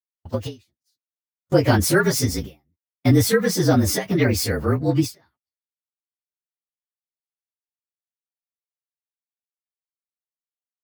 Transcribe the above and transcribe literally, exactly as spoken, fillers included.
applications. Click on Services again, and the services on the secondary server will be stopped.